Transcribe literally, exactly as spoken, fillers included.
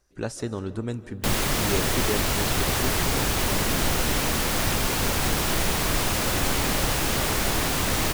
Placé dans le domaine public, il est fidèle constructif.